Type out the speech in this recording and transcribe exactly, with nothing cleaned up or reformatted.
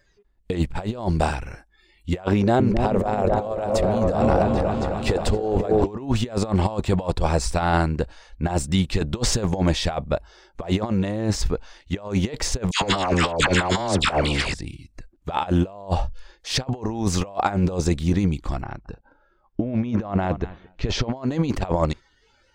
ای پیامبر، یقینا پروردگارت می‌داند که تو و گروهی از آنها که با تو هستند نزدیک دو سوم شب و یا نصف یا یک سوم آن را به نماز برانگیزید و الله شب و روز را اندازه‌گیری می‌کند. او می‌داند که شما نمی‌توانید